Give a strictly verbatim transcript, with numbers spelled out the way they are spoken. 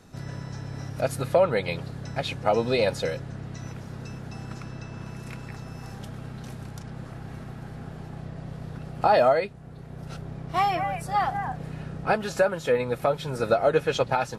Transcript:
That's the phone ringing. I should probably answer it. Hi, Ari. Hey, what's up? I'm just demonstrating the functions of the artificial passing